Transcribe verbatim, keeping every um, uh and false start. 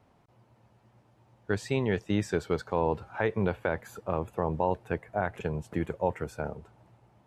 Her senior thesis was called "Heightened Effects of Thrombolytic Actions Due to Ultrasound".